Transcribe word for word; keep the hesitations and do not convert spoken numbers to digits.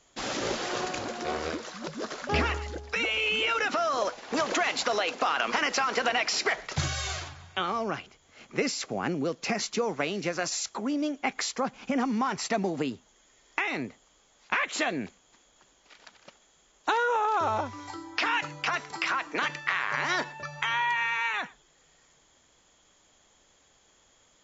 Cut! Beautiful! We'll dredge the lake bottom, and it's on to the next script. All right. This one will test your range as a screaming extra in a monster movie. And action! Ah! Cut, cut, cut, not ah!